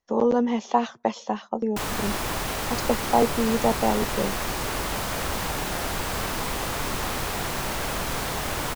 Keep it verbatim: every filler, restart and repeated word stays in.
Ddwl ymhellach bellach oddi wrthym, at bethau byd a belgyg.